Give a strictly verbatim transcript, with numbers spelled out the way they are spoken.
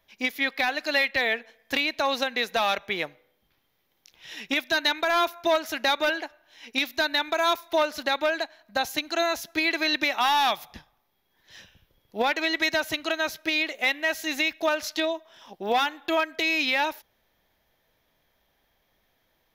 if you calculated three thousand is the R P M. If the number of poles doubled, if the number of poles doubled, the synchronous speed will be halved. What will be the synchronous speed? N S is equals to one twenty F